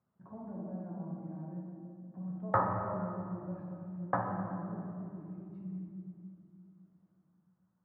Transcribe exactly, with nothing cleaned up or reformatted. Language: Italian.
Secondo guerra mondiale portò con sé le devastazioni di numerosi edifici.